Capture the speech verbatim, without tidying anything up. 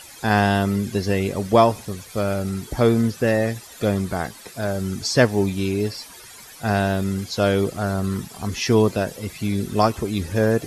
Um, there's a, a wealth of um, poems there going back um, several years. Um, so um, I'm sure that if you liked what you heard,